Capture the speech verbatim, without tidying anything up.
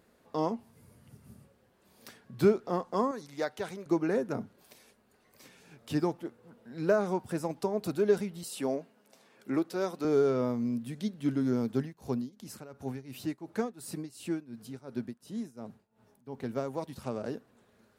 un. deux un un, il y a Karine Gobled, qui est donc la représentante de l'érudition, l'auteur de, du guide de, de l'Uchronie, qui sera là pour vérifier qu'aucun de ces messieurs ne dira de bêtises. Donc elle va avoir du travail.